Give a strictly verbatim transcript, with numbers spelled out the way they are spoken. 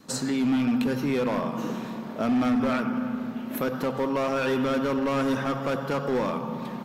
تسليما كثيرا. أما بعد، فاتقوا الله عباد الله حق التقوى،